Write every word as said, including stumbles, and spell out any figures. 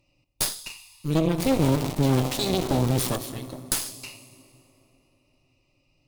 Mlima Kenya ni wa pili kwa urefu Afrika.